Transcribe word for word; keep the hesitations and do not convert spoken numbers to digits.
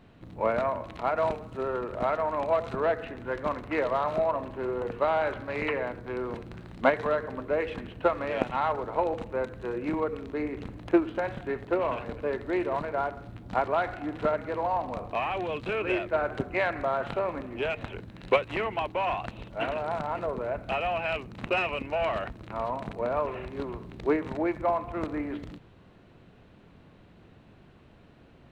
Well, I don't, uh, I don't know what directions they're going to give. I want them to advise me and to make recommendations to me, and I would hope that uh, you wouldn't be too sensitive to them. If they agreed on it, I'd, I'd like you to try to get along with them. Oh, I will do At that. At least I'd begin by assuming you. Yes, sir. But you're my boss. Well, I, I know that. I don't have seven more. No. Well, you, we've we've gone through these